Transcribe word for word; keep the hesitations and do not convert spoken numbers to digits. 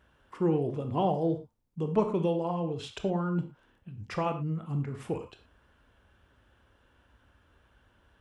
Cruel than all, the book of the law was torn and trodden underfoot.